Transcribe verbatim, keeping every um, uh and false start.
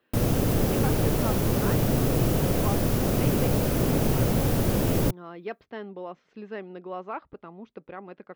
А, я постоянно была со слезами на глазах, потому что прям это как